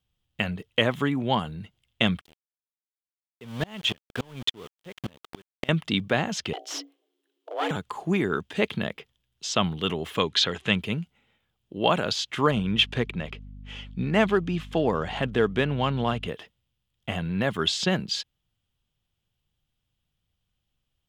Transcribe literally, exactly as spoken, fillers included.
and every one empty. Imagine going to a picnic with empty baskets. What a queer picnic, some little folks are thinking. What a strange picnic. Never before had there been one like it, and never since